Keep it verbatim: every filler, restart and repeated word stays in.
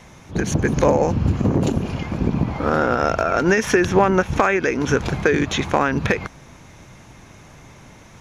This before. Uh, and this is one of the failings of the Fujifilm Pixel.